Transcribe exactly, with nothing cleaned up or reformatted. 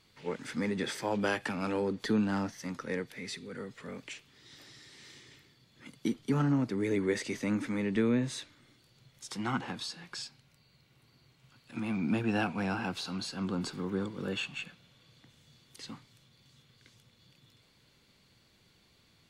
Waiting for me to just fall back on that old tune now, think later, Pacey Witter approach. You, you want to know what the really risky thing for me to do is? It's to not have sex. I mean, maybe that way I'll have some semblance of a real relationship. So...